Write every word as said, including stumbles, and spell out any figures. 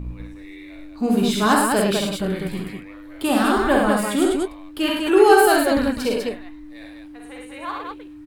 હું વિશ્વાસ કરી શકતો નથી કે આ પ્રવાસ જૂથ કેટલું અસરકારક છે.